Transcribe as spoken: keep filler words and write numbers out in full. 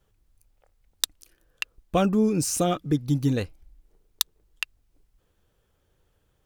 Pandu nsã begingilɛ.